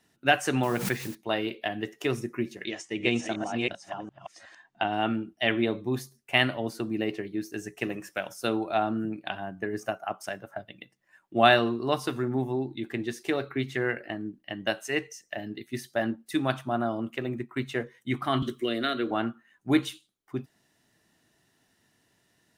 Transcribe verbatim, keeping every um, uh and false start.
that's a more efficient play, and it kills the creature. Yes, they gain some life. That's fine. Um, Aerial Boost can also be later used as a killing spell, so um, uh, there is that upside of having it. While lots of removal, you can just kill a creature and and that's it. And if you spend too much mana on killing the creature, you can't deploy another one, which put